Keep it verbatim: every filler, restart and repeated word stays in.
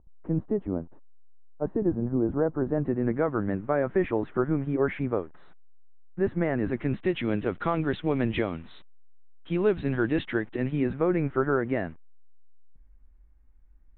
Constituent. A citizen who is represented in a government by officials for whom he or she votes. This man is a constituent of Congresswoman Jones. He lives in her district and he is voting for her again.